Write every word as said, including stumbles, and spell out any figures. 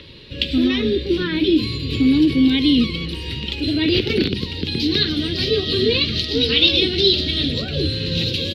সোনাম কুমারী সোনাম কুমারী তোর বাড়ি এখানে? না, আমার বাড়ি ওখানে। আরে এর বাড়ি এখানে।